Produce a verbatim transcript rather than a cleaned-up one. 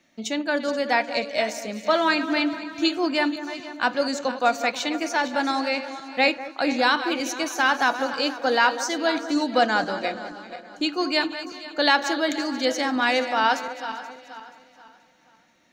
Mention कर दोगे that it is simple ointment. ठीक हो गया, आप लोग इसको परफेक्शन के साथ बनाओगे, राइट। और या फिर इसके साथ आप लोग एक कोलैप्सिबल ट्यूब बना दोगे। ठीक हो गया, कोलैप्सिबल ट्यूब जैसे हमारे पास